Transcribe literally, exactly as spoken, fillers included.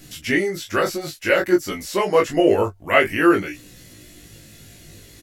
jeans, dresses, jackets, and so much more right here in the